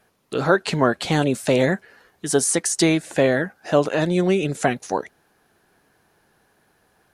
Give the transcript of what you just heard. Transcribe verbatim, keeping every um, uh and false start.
The Herkimer County Fair is a six-day fair held annually in Frankfort.